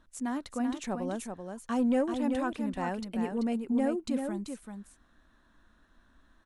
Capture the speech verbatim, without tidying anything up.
It's not going, it's not to, trouble going to trouble us. I know what I I'm know talking what I'm about, about, and it will make, it will no, make difference. no difference.